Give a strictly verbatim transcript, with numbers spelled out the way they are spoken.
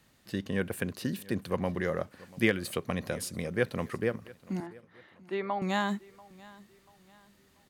Politiken gör definitivt inte vad man borde göra. Delvis för att man inte ens är medveten om problemen. Nej. Det är många...